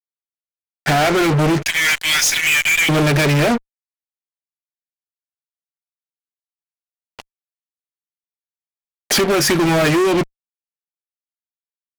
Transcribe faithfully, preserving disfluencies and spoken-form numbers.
Ah, pero por último me puedo hacer millonario con la caridad. Sí, pues así como ayuda.